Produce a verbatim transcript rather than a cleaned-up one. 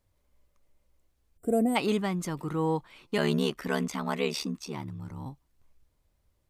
그러나 일반적으로 여인이 그런 장화를 신지 않으므로